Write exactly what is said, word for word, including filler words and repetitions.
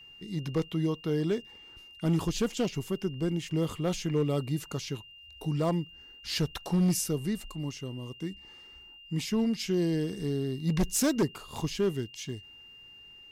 ההתבטאויות האלה. אני חושב שהשופטת בניש לא יכלה שלא להגיב כאשר כולם שתקו מסביב, כמו שאמרתי, משום שהיא בצדק חושבת